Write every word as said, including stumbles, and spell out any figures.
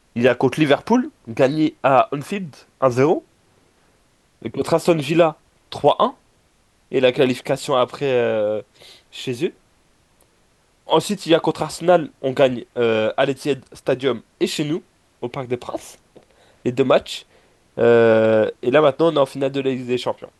Il y a contre Liverpool, gagné à Anfield un zéro. Et contre Aston Villa, trois un. Et la qualification après euh, chez eux. Ensuite, il y a contre Arsenal, on gagne euh, à l'Etihad Stadium et chez nous, au Parc des Princes. Les deux matchs. Euh, et là maintenant, on est en finale de la Ligue des Champions.